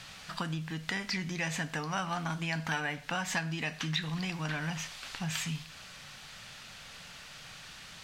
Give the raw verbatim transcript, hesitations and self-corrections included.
Mercredi peut-être, jeudi la Saint-Thomas, vendredi on ne travaille pas, samedi la petite journée, voilà, là c'est passé.